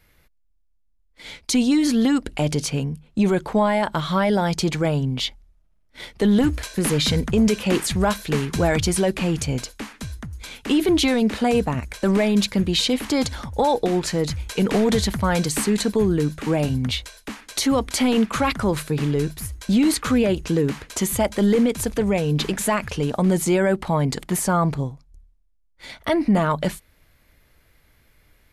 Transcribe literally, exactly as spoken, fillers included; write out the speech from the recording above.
To use loop editing, you require a highlighted range. The loop position indicates roughly where it is located. Even during playback, the range can be shifted or altered in order to find a suitable loop range. To obtain crackle-free loops, use Create Loop to set the limits of the range exactly on the zero point of the sample. And now, if